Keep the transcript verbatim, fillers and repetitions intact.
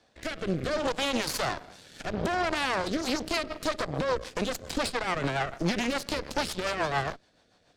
Up and go within yourself. A bow and arrow, you, you can't take a bow and just push it out in the air. You just can't push the arrow out.